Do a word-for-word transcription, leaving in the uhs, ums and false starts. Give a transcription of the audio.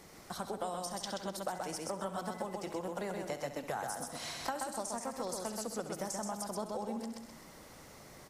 ხალხურ საჩხერტლებს პარტიის პროგრამა და პოლიტიკური პრიორიტეტები გააცნო. თავისუფალ საქართველოს ხელისუფლების დასამარცხებლად ორი